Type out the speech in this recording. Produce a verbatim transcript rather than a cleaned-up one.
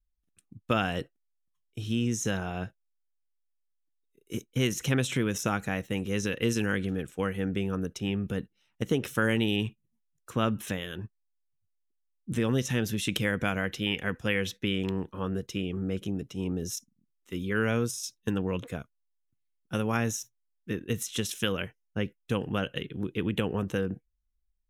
but he's uh, his chemistry with Sokka, I think, is a, is an argument for him being on the team. But I think for any club fan, the only times we should care about our team, our players being on the team, making the team, is the Euros and the World Cup. Otherwise, it, it's just filler. Like, don't let it, we don't want the